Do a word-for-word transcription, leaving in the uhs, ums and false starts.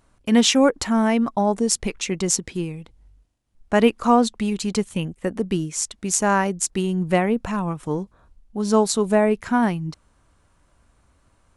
In a short time all this picture disappeared, but it caused Beauty to think that the Beast, besides being very powerful, was also very kind.